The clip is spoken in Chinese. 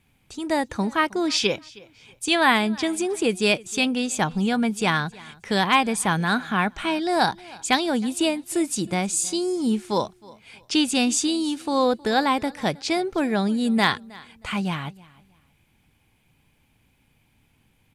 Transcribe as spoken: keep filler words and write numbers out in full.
听的童话故事。今晚正晶姐姐先给小朋友们讲可爱的小男孩派乐想有一件自己的新衣服。这件新衣服得来的可真不容易呢，他呀